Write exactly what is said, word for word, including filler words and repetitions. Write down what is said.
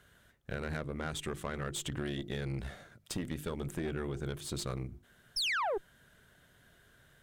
And I have a Master of Fine Arts degree in T V, film, and theater with an emphasis on